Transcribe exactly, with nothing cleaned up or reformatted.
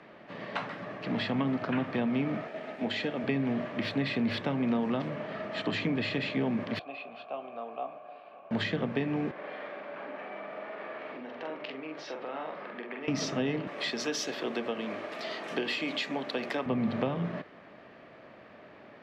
כמו שאמרנו כמה פעמים, משה רבנו לפני שנפטר מן העולם, שלושים ושש יום לפני שנפטר מן העולם, משה רבנו נתן כמין צוואה לבני ישראל, שזה ספר דברים. בראשית, שמות, ויקרא במדבר,